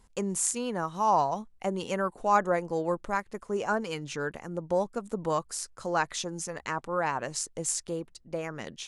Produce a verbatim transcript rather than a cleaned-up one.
Encina Hall and the inner quadrangle were practically uninjured, and the bulk of the books, collections, and apparatus escaped damage.